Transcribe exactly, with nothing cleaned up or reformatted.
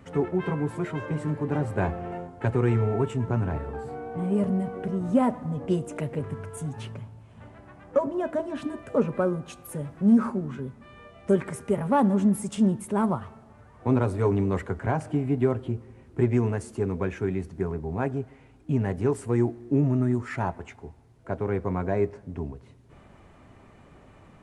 что утром услышал песенку Дрозда, которая ему очень понравилась. Наверное, приятно петь, как эта птичка. А у меня, конечно, тоже получится не хуже. Только сперва нужно сочинить слова. Он развел немножко краски в ведерке, прибил на стену большой лист белой бумаги и надел свою умную шапочку, которая помогает думать.